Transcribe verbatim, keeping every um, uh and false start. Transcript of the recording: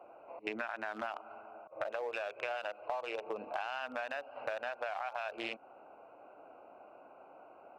بمعنى ما، فلولا كانت قرية آمنت فنفعها إيمانها